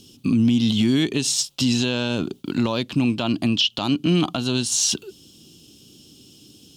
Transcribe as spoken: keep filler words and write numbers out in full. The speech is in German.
Milieu ist diese Leugnung dann entstanden? Also es